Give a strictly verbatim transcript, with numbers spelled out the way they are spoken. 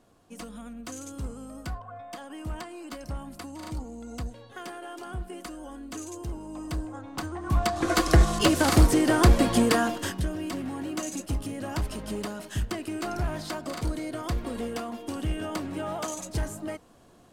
It's a handle. Tell me why you dey from fool. Another man fit to undo. If I put it on, pick it up. Throw me the money, make you kick it off, kick it off. Make you go rush, I go put it on, put it on, put it on, yo. Just make